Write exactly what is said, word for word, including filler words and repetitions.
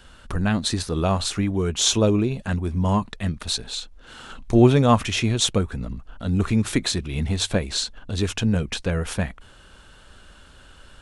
pronounces the last three words slowly and with marked emphasis, pausing after she has spoken them and looking fixedly in his face as if to note their effect.